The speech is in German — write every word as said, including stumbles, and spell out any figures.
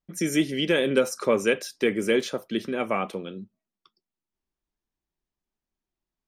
sie sich wieder in das Korsett der gesellschaftlichen Erwartungen.